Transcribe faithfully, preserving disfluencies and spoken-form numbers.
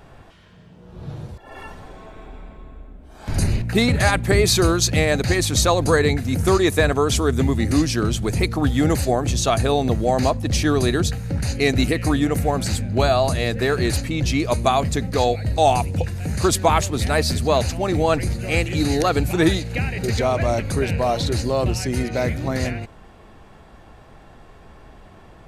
Pete at Pacers, and the Pacers celebrating the thirtieth anniversary of the movie Hoosiers with Hickory uniforms. You saw Hill in the warm-up, the cheerleaders in the Hickory uniforms as well, and there is P G about to go off. Chris Bosh was nice as well, twenty-one and eleven for the Heat. Good job by Chris Bosh. Just love to see he's back playing.